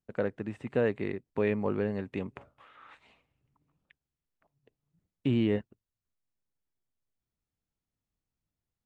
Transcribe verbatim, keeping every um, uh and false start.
la característica de que pueden volver en el tiempo. Y eh,